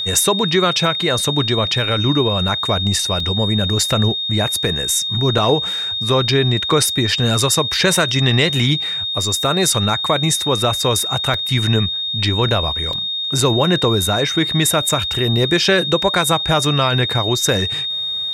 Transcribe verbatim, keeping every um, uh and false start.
Je sobudźěwačarki a sobudźěwačera ludoweho nakładnictwa Domowina dostanu viac peněz. Bodał, zodźe nitko spiešne a zo so přesadźiny nedli a zostane so nakładnictwo zaso z atraktivnym dźěwodawarjom. Zo one to w zajszłych miesacach tre nebieše dopokaza personalny karusel,